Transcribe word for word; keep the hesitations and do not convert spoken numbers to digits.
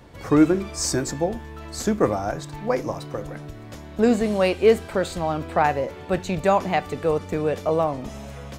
Proven, sensible, supervised weight loss program. Losing weight is personal and private, but you don't have to go through it alone.